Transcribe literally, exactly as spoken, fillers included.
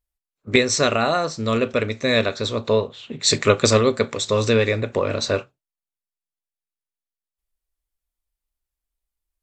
bien cerradas, no le permiten el acceso a todos. Y sí creo que es algo que pues todos deberían de poder hacer.